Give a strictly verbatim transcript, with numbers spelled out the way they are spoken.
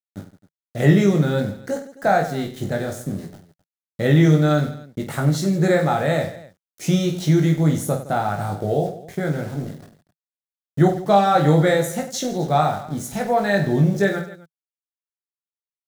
엘리후는 끝까지 기다렸습니다. 엘리후는 이 당신들의 말에 귀 기울이고 있었다라고 표현을 합니다. 욥과 욥의 세 친구가 이 세 번의 논쟁을